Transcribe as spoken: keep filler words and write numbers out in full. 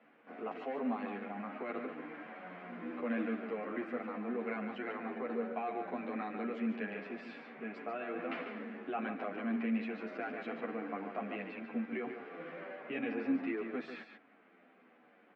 la forma de llegar a un acuerdo. Con el doctor Luis Fernando logramos llegar a un acuerdo de pago condonando los intereses de esta deuda. Lamentablemente a inicios de este año ese acuerdo de pago también se incumplió y en ese sentido pues